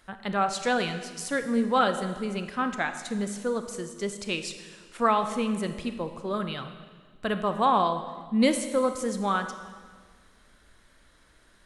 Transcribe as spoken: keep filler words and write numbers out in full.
and Australians certainly was in pleasing contrast to Miss Phillips's distaste for all things and people colonial. But above all, Miss Phillips's want